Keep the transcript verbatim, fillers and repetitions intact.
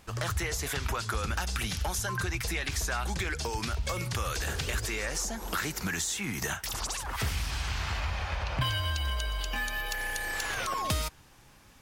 R T S F M point com, appli, enceinte connectée Alexa, Google Home, HomePod. R T S, rythme le Sud.